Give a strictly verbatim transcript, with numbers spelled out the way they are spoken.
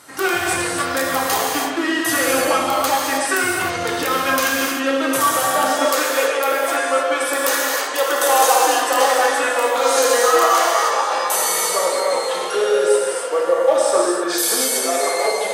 When the hustle in the streets like a